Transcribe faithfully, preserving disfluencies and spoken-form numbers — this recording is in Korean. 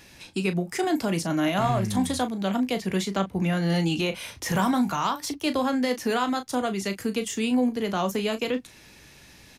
이게 모큐멘터리잖아요. 음. 청취자분들 함께 들으시다 보면은 이게 드라마인가 싶기도 한데 드라마처럼 이제 그게 주인공들이 나와서 이야기를